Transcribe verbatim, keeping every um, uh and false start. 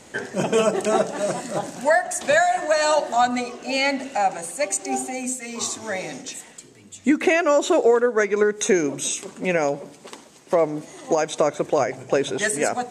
Works very well on the end of a sixty C C syringe. You can also order regular tubes, you know, from livestock supply places. This is yeah. what